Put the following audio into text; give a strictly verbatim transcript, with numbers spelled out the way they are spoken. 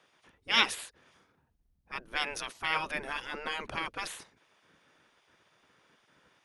Yes. Had Venza failed in her unknown purpose?